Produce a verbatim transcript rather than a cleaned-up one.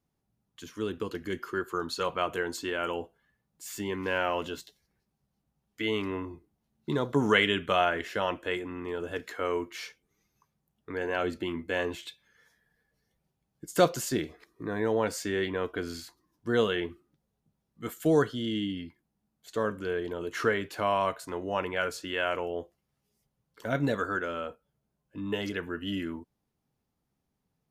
just really built a good career for himself out there in Seattle. See him now just being, you know, berated by Sean Payton, you know, the head coach. And then now he's being benched. It's tough to see. You know, you don't want to see it, you know, because really, before he started the, you know, the trade talks and the wanting out of Seattle, I've never heard a, a negative review